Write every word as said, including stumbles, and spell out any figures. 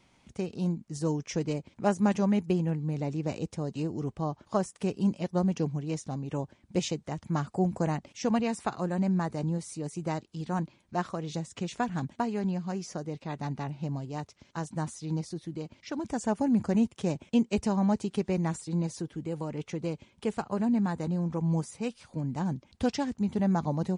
این زوج شده و از مجامع بین المللی و اتحادیه اروپا خواست که این اقدام جمهوری اسلامی رو به شدت محکوم کنند. شماری از فعالان مدنی و سیاسی در ایران و خارج از کشور هم بیانیه‌هایی صادر کردند در حمایت از نسرین ستوده. شما تصور می‌کنید که این اتهاماتی که به نسرین ستوده وارد شده که فعالان مدنی اون رو مضحک خوندن تا چه حد میتونه مقامات